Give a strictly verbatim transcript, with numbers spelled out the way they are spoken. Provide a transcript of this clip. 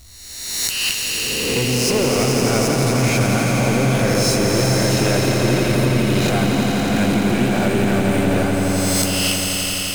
Erizooba niriza kumushana obw'okuhitsya ya diguri ikumi n'itaano na diguri abiri na mwenda.